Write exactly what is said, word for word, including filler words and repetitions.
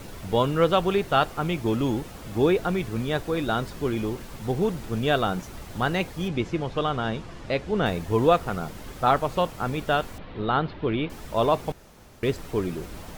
বনৰজা বুলি তাত আমি গ'লোঁ, গৈ আমি ধুনীয়াকৈ লাঞ্চ কৰিলোঁ, বহুত ধুনীয়া লাঞ্চ মানে কি বেছি মছলা নাই, একো নাই, ঘৰুৱা খানা। তাৰপাছত আমি তাত লাঞ্চ কৰি অলপ সময় ৰেষ্ট কৰিলোঁ।